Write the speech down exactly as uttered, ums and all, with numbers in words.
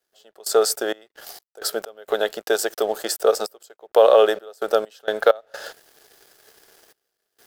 poselství, tak jsme tam jako nějaký teze k tomu chystal, jsem to překopal, ale líbila se mi ta myšlenka.